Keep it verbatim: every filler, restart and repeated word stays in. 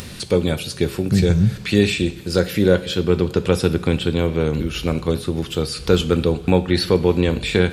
spełnia wszystkie funkcje. Mhm. Piesi za chwilę, jak jeszcze będą te prace wykończeniowe już na końcu, wówczas też będą mogli swobodnie się